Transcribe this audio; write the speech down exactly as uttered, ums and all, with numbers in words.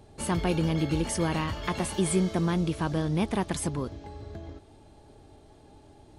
sampai dengan di bilik suara atas izin teman difabel netra tersebut.